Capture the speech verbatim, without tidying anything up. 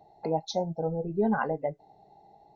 centro-meridionale del